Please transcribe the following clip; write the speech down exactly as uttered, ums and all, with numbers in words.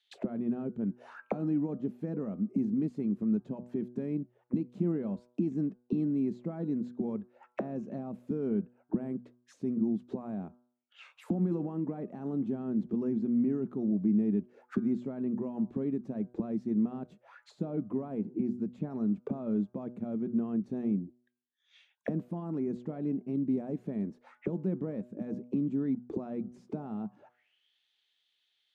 Australian Open. Only Roger Federer is missing from the top fifteen. Nick Kyrgios isn't in the Australian squad as our third ranked singles player. Formula One great Alan Jones believes a miracle will be needed for the Australian Grand Prix to take place in March. So great is the challenge posed by COVID nineteen. And finally, Australian N B A fans held their breath as injury-plagued star